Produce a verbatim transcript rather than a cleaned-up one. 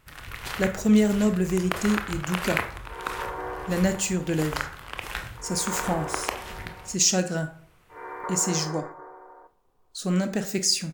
La première noble vérité est dukkha, la nature de la vie, sa souffrance, ses chagrins et ses joies, son imperfection,